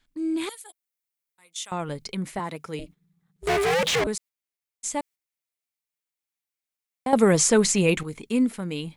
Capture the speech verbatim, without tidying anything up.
Never, cried Charlotte emphatically. The virtuous never associate with infamy.